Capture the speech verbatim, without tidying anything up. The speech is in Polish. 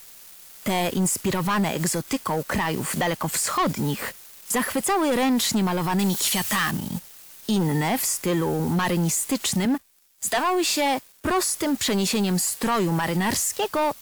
Te inspirowane egzotyką krajów dalekowschodnich zachwycały ręcznie malowanymi kwiatami. Inne w stylu marynistycznym zdawały się prostym przeniesieniem stroju marynarskiego